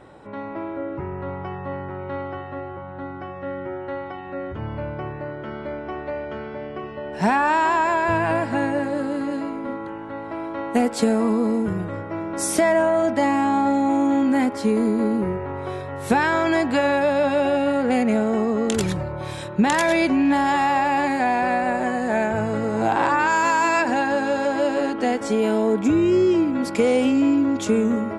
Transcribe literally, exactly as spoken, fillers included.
I heard that you're settled down, that you found a girl and you're married now. I heard that your dreams came true,